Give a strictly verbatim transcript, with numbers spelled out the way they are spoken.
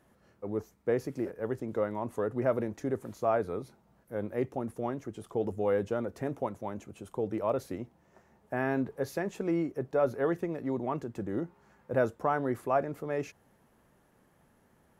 with basically everything going on for it. We have it in two different sizes, an eight point four inch, which is called the Voyager, and a ten point four inch, which is called the Odyssey. And essentially, it does everything that you would want it to do. It has primary flight information.